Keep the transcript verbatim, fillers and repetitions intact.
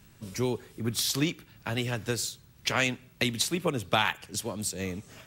Joe, he would sleep and he had this giant, he would sleep on his back, is what I'm saying.